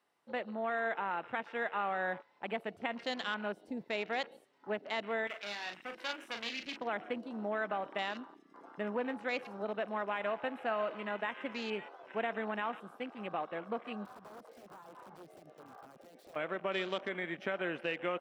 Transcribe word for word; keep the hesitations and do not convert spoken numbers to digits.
A bit more uh, pressure or, I guess, attention on those two favorites with Edward and Fritchum, so maybe people are thinking more about them. The women's race is a little bit more wide open, so, you know, that could be what everyone else is thinking about. They're looking for those two guys to do something. Everybody looking at each other as they go